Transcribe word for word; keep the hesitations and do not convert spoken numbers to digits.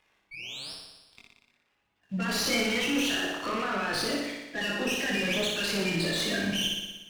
Va ser més usat com a base per a posteriors especialitzacions.